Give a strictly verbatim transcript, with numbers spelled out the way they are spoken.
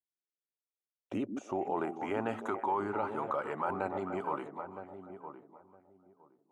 Tipsu oli pienehkö koira, jonka emännän nimi oli.